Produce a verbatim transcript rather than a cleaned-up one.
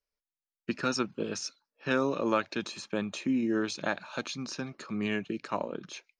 Because of this, Hill elected to spend two years at Hutchinson Community College.